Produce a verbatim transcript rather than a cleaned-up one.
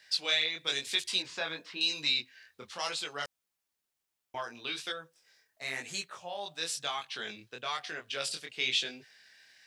this way, but in fifteen seventeen, the, the Protestant Reformation, Martin Luther, and he called this doctrine, the doctrine of justification,